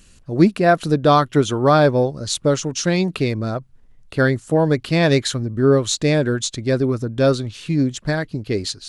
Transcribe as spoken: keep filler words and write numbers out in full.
A week after the doctor's arrival, a special train came up, carrying four mechanics from the Bureau of Standards together with a dozen huge packing cases.